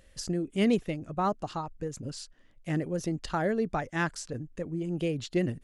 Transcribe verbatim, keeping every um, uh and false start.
knew anything about the hop business, and it was entirely by accident that we engaged in it.